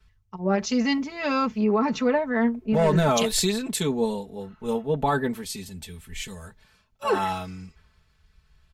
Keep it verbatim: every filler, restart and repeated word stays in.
I'll watch season two if you watch whatever. Either. Well, no, season two we'll we'll we'll we'll bargain for season two for sure. Um,